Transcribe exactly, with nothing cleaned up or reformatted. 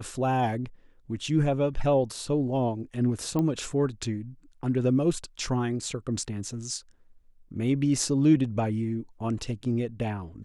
the flag which you have upheld so long and with so much fortitude under the most trying circumstances may be saluted by you on taking it down.